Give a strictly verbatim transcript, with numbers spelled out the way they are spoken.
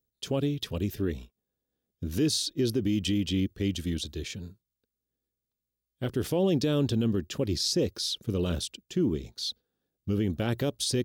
twenty twenty-three. This is the B G G Page Views edition. After falling down to number twenty-six for the last two weeks, moving back up six